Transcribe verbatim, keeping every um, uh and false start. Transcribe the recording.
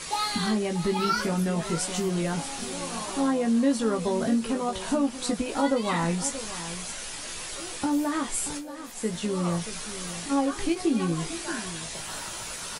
I am beneath your notice, Julia. I am miserable and cannot hope to be otherwise. Alas, said Julia, I pity you.